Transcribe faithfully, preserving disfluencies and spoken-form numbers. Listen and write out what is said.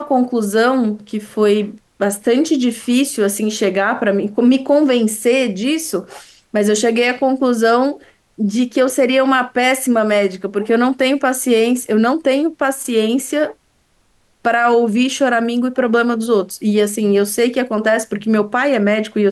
conclusão que foi bastante difícil assim chegar para mim, me convencer disso, mas eu cheguei à conclusão de que eu seria uma péssima médica, porque eu não tenho paciência, eu não tenho paciência para ouvir choramingo e problema dos outros. E assim, eu sei que acontece porque meu pai é médico e eu